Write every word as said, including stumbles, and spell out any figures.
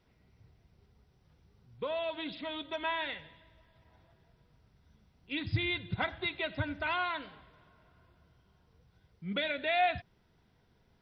दो विश्व युद्ध में इसी धरती के संतान मेरे देश